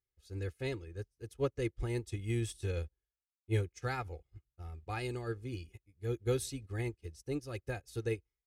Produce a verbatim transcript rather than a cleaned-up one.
and their family. That's, that's what they plan to use to, you know, travel, um, buy an R V, go, go see grandkids, things like that. So they,